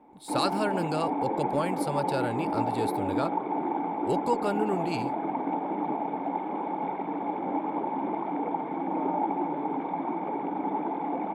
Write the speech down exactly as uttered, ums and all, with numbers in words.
సాధారణంగా ఒక్క పాయింట్ సమాచారాన్ని అందజేస్తుండగా, ఒక్కో కన్ను నుండి